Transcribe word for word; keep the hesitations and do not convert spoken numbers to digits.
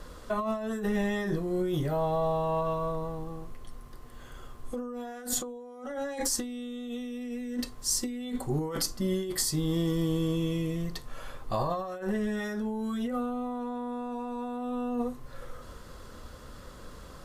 Alleluia. Resurrexit, sicut dixit. Alleluia.